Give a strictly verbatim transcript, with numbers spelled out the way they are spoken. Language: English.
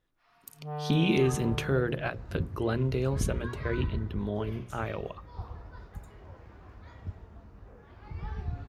He is interred at the Glendale Cemetery in Des Moines, Iowa.